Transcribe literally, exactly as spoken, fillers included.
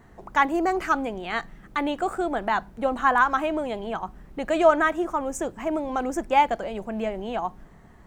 การที่แม่งทำอย่างเงี้ยอันนี้ก็คือเหมือนแบบโยนภาระมาให้มึงอย่างนี้หรอหรือก็โยนหน้าที่ความรู้สึกให้มึงมารู้สึกแย่กับตัวเองอยู่คนเดียวอย่างนี้หรอ